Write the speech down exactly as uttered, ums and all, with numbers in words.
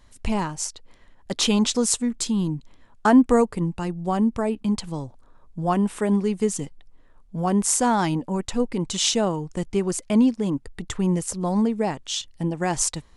past, a changeless routine, unbroken by one bright interval, one friendly visit, one sign or token to show that there was any link between this lonely wretch and the rest of